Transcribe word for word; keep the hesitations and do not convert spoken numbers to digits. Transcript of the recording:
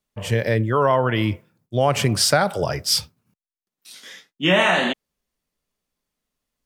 and you're already launching satellites. Yeah.